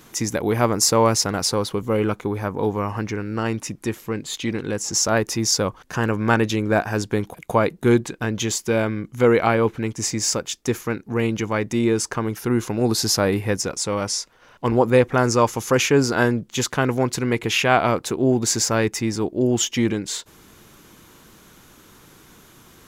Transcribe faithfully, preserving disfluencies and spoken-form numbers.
that we have at S O A S, and at S O A S we're very lucky. We have over one hundred ninety different student-led societies, so kind of managing that has been quite good, and just um, very eye-opening to see such different range of ideas coming through from all the society heads at S O A S on what their plans are for freshers, and just kind of wanted to make a shout out to all the societies or all students